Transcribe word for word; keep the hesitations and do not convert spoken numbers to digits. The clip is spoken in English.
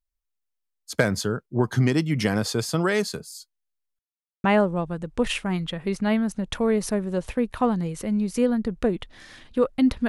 Spencer, were committed eugenicists and racists. Mail robber, the bushranger, whose name is notorious over the three colonies and New Zealand to boot, your intimate